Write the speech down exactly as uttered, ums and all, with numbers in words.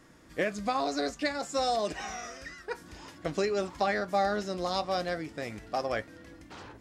It's Bowser's Castle! Complete with fire bars and lava and everything. By the way,